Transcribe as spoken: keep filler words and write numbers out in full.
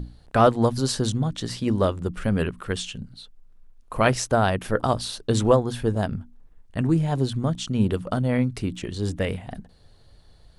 God loves us as much as he loved the primitive Christians. Christ died for us as well as for them, and we have as much need of unerring teachers as they had.